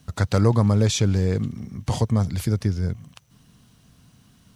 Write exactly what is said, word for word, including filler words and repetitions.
הקטלוג המלא של פחות, לפי דעתי זה